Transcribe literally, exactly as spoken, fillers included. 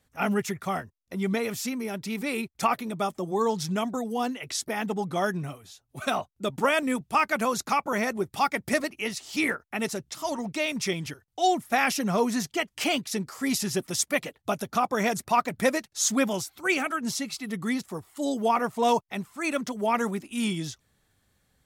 I'm Richard Karn, and you may have seen me on T V talking about the world's number one expandable garden hose. Well, the brand new Pocket Hose Copperhead with Pocket Pivot is here, and it's a total game changer. Old-fashioned hoses get kinks and creases at the spigot, but the Copperhead's Pocket Pivot swivels three hundred sixty degrees for full water flow and freedom to water with ease.